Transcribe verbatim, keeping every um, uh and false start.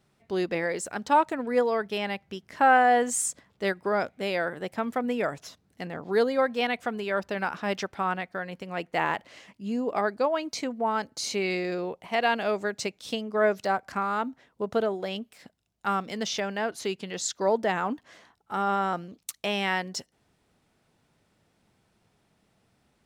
blueberries. I'm talking real organic because they're grow they are they come from the earth. And they're really organic from the earth. They're not hydroponic or anything like that. You are going to want to head on over to king grove dot com. We'll put a link um, in the show notes so you can just scroll down. Um, and